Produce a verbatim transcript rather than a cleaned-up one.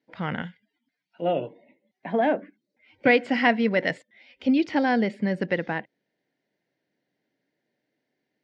Aparna. Hello. Hello. Great to have you with us. Can you tell our listeners a bit about